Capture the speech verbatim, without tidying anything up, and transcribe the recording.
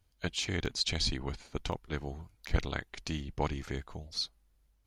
It shared its chassis with the top-level Cadillac D body vehicles.